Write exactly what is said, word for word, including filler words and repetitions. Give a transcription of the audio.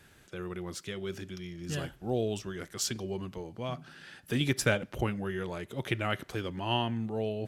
that everybody wants to get with. They do these yeah. like roles where you're like a single woman, blah, blah, blah. Then you get to that point where you're like, okay, now I can play the mom role